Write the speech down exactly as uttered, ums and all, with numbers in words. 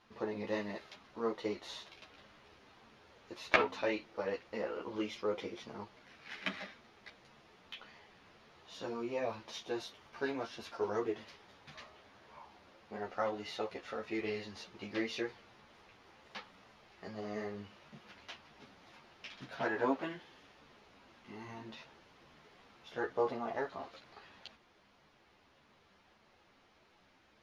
putting it in, it rotates. It's still tight, but it, it at least rotates now. So yeah, it's just pretty much just corroded. I'm going to probably soak it for a few days in some degreaser. And then cut it open and start building my air pump.